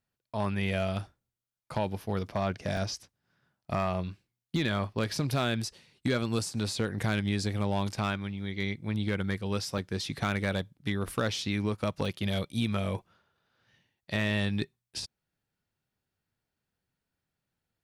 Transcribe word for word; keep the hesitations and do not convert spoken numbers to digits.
on the uh, call before the podcast. Um, you know, like sometimes you haven't listened to certain kind of music in a long time. When you when you go to make a list like this, you kind of got to be refreshed. So you look up like, you know, emo, and